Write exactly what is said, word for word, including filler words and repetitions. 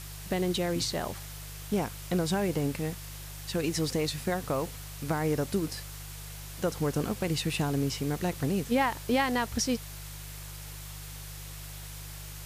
Ben en Jerry's zelf. Ja, en dan zou je denken, zoiets als deze verkoop, waar je dat doet, dat hoort dan ook bij die sociale missie, maar blijkbaar niet. Ja, ja, nou precies.